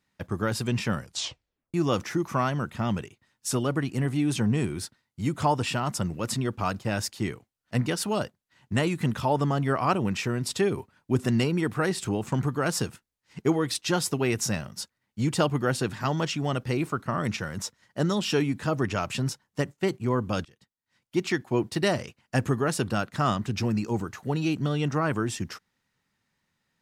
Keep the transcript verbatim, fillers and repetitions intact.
At Progressive Insurance. You love true crime or comedy, celebrity interviews or news, you call the shots on what's in your podcast queue. And guess what? Now you can call them on your auto insurance too with the Name Your Price tool from Progressive. It works just the way it sounds. You tell Progressive how much you want to pay for car insurance, and they'll show you coverage options that fit your budget. Get your quote today at Progressive dot com to join the over twenty-eight million drivers who... Tr-